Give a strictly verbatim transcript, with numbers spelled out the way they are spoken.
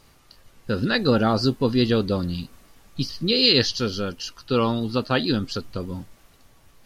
Pewnego razu powiedział do niej: — Istnieje jeszcze rzecz, którą zataiłem przed tobą.